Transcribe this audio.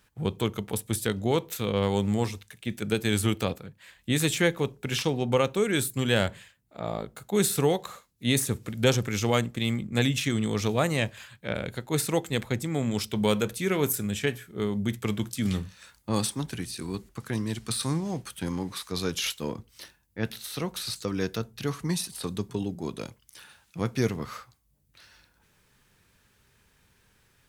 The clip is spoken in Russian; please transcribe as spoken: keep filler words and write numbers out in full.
вот только спустя год он может какие-то дать результаты. Если человек вот пришел в лабораторию с нуля, какой срок, если даже при, желании, при наличии у него желания, какой срок необходим ему, чтобы адаптироваться и начать быть продуктивным? Смотрите, вот по крайней мере по своему опыту я могу сказать, что этот срок составляет от трех месяцев до полугода. Во-первых,